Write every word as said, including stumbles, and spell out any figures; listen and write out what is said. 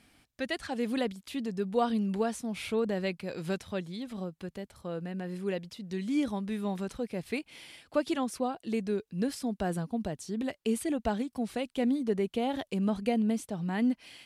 Peut-être avez-vous l'habitude de boire une boisson chaude avec votre livre, peut-être même avez-vous l'habitude de lire en buvant votre café. Quoi qu'il en soit, les deux ne sont pas incompatibles et c'est le pari qu'ont fait Camille de Decker et Morgane Mestermann,